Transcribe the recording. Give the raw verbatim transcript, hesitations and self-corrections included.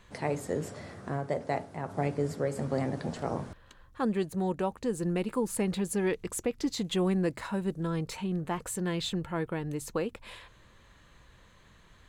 cases uh, that that outbreak is reasonably under control. Hundreds more doctors and medical centres are expected to join the COVID nineteen vaccination program this week.